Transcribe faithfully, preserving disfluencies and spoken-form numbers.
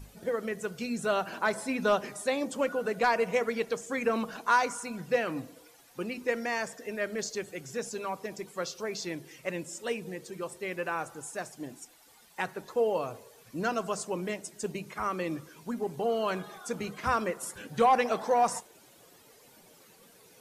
Pyramids of Giza, I see the same twinkle that guided Harriet to freedom. I see them. Beneath their masks and their mischief exists an authentic frustration and enslavement to your standardized assessments. At the core, none of us were meant to be common. We were born to be comets, darting across